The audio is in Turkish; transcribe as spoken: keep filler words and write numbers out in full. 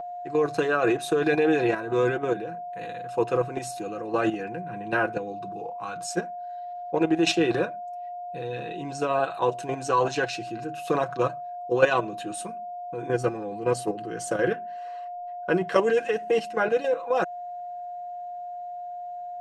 Sigortayı arayıp söylenebilir yani böyle böyle. E, fotoğrafını istiyorlar olay yerinin. Hani nerede oldu bu hadise. Onu bir de şeyle e, imza altına imza alacak şekilde tutanakla olayı anlatıyorsun. Ne zaman oldu, nasıl oldu vesaire. Hani kabul et- etme ihtimalleri var.